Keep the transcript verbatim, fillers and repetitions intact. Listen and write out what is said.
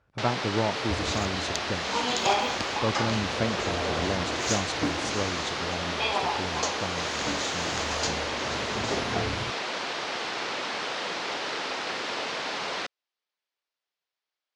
About the rock was the silence of death, broken only faintly by the last gasping throes of the animals that gleamed dark and small.